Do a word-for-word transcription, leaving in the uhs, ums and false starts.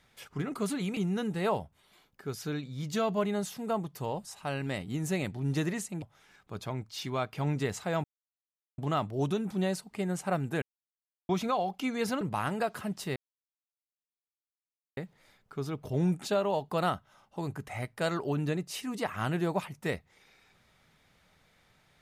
우리는 그것을 이미 있는데요. 그것을 잊어버리는 순간부터 삶에, 인생에 문제들이 생겨 뭐 정치와 경제, 사회, 문화 모든 분야에 속해 있는 사람들 무엇인가 얻기 위해서는 망각한 채 그것을 공짜로 얻거나 혹은 그 대가를 온전히 치르지 않으려고 할 때